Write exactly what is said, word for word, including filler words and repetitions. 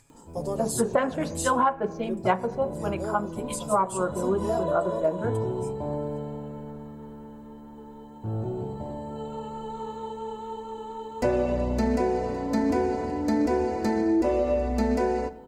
The sensors still have the same deficits when it comes to interoperability with other vendors.